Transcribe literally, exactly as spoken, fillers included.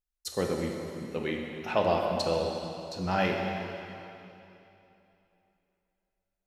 score that we that we held off until tonight.